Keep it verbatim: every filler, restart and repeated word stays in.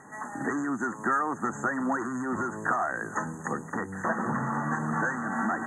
He uses girls the same way he uses cars, for kicks. Day and night.